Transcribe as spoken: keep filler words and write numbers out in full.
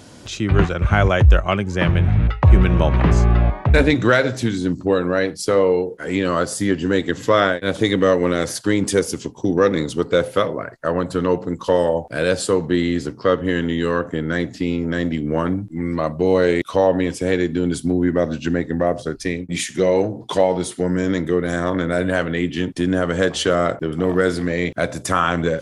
achievers and highlight their unexamined human moments. I think gratitude is important, right? So, you know, I see a Jamaican flag and I think about when I screen tested for Cool Runnings, what that felt like. I went to an open call at S O B's, a club here in New York in nineteen ninety-one. My boy called me and said, hey, they're doing this movie about the Jamaican bobsled team. You should go call this woman and go down. And I didn't have an agent, didn't have a headshot. There was no resume at the time that